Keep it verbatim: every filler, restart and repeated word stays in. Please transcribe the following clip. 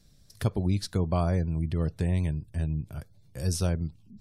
a couple weeks go by and we do our thing. And, and as I'm